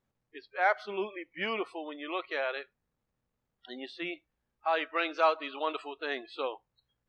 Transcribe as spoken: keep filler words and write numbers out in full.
It's absolutely beautiful when you look at it, and you see how he brings out these wonderful things. So